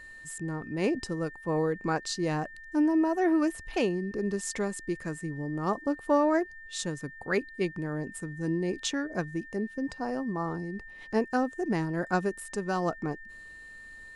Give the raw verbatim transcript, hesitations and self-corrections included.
is not made to look forward much yet, and the mother who is pained and distressed because he will not look forward shows a great ignorance of the nature of the infantile mind and of the manner of its development.